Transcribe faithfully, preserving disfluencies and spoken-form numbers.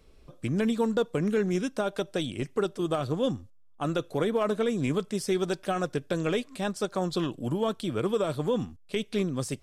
பின்னணி கொண்ட பெண்கள் மீது தாக்கத்தை ஏற்படுத்துவதாகவும் அந்த குறைபாடுகளை நிவர்த்தி செய்வதற்கான திட்டங்களை கேன்சர் கவுன்சில் உருவாக்கி வருவதாகவும் கெய்ட்லின் வசிக்